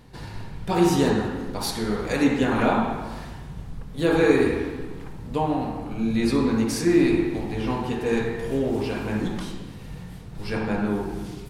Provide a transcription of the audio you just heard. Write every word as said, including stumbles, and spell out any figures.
parisienne, parce qu'elle est bien là. Il y avait dans les zones annexées, pour des gens qui étaient pro-germaniques, ou germano